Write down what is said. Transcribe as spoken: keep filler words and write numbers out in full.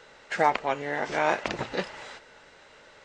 tripod here I got.